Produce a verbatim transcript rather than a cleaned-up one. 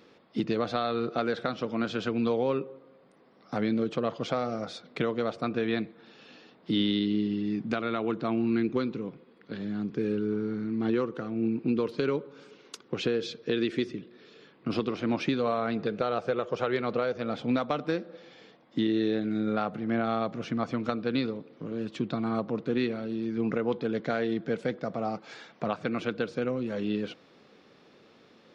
y te vas al, al descanso con ese segundo gol, habiendo hecho las cosas creo que bastante bien, y darle la vuelta a un encuentro eh, ante el Mallorca, un, un dos cero, pues es, es difícil. Nosotros hemos ido a intentar hacer las cosas bien otra vez en la segunda parte, y en la primera aproximación que han tenido, pues chutan a la portería y de un rebote le cae perfecta para, para hacernos el tercero, y ahí es